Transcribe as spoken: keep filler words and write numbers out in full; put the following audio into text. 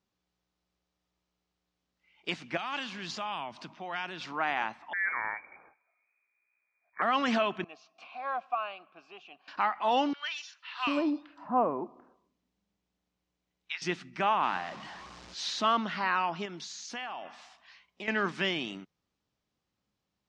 If God is resolved to pour out his wrath, our only hope in this terrifying position, our only hope, hope is if God somehow himself intervenes